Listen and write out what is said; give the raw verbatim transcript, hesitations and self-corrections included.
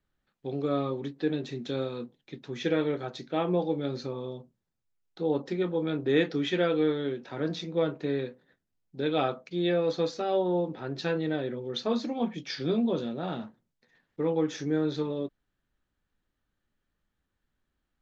뭔가 우리 때는 진짜 이렇게 도시락을 같이 까먹으면서 또 어떻게 보면 내 도시락을 다른 친구한테 내가 아끼어서 싸온 반찬이나 이런 걸 서스럼 없이 주는 거잖아. 그런 걸 주면서